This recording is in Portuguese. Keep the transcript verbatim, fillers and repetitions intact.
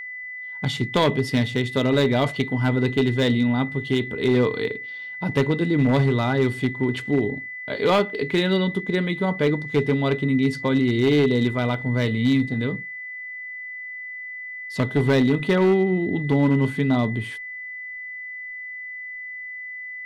Achei top, assim, achei a história legal. Fiquei com raiva daquele velhinho lá, porque eu, eu- até quando ele morre lá, eu fico, tipo. Eu, querendo ou não, tu cria meio que um apego, porque tem uma hora que ninguém escolhe ele, aí ele vai lá com o velhinho, entendeu? Só que o velhinho que é o, o dono no final, bicho.